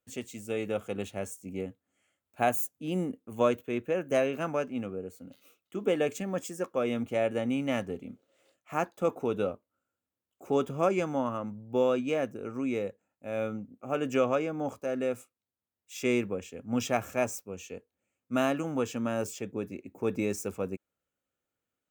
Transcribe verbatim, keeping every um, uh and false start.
چه چیزایی داخلش هست دیگه. پس این وایت پیپر دقیقاً باید اینو برسونه. تو بلاکچین ما چیز قایم کردنی نداریم، حتی کدا کدهای ما هم باید روی حال جاهای مختلف شیر باشه، مشخص باشه، معلوم باشه من از چه کدی استفاده